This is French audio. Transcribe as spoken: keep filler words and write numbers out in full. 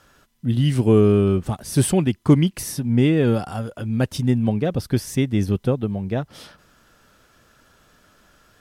livres, enfin, euh, ce sont des comics, mais euh, à, à matinée de manga, parce que c'est des auteurs de manga.